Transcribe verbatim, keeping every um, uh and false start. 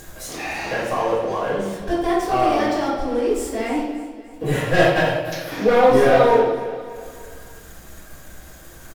That's all it was. But that's what um, the Agile Police say. Well, yeah. so